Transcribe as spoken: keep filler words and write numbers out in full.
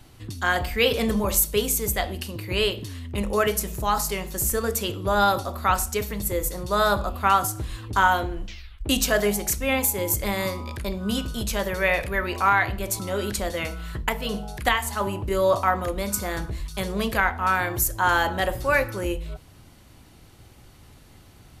uh, create and the more spaces that we can create in order to foster and facilitate love across differences and love across um, each other's experiences and, and meet each other where, where we are and get to know each other. I think that's how we build our momentum and link our arms uh, metaphorically